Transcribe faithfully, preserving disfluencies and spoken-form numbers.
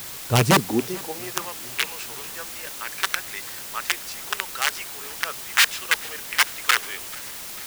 কাজের গতি কমিয়ে দেওয়া পুরনো সরঞ্জাম নিয়ে আটকে থাকলে মাঠের যে কোনো কাজই করে ওঠা বিভৎস রকমের বিরক্তিকর হয়ে ওঠে।